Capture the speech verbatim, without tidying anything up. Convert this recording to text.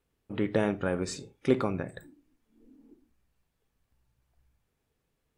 Data and privacy. Click on that.